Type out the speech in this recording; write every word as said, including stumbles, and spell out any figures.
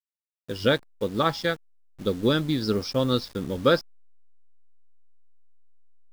rzekł Podlasiak, do głębi wzruszony swym obecnym